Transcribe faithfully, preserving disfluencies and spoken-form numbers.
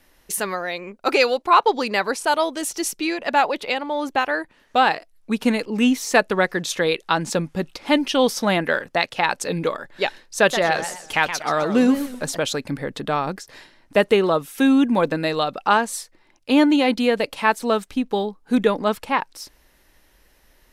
Summering. Okay, we'll probably never settle this dispute about which animal is better, but we can at least set the record straight on some potential slander that cats endure. Yeah. Such, Such as, as cats, cats are aloof, aloof, especially compared to dogs, that they love food more than they love us, and the idea that cats love people who don't love cats.